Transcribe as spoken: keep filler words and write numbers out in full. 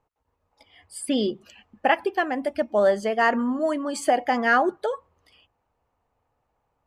Sí, prácticamente que podés llegar muy, muy cerca en auto